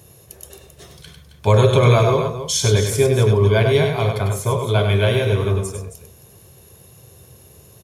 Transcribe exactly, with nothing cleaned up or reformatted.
Por otro lado, selección de Bulgaria alcanzó la medalla de bronce.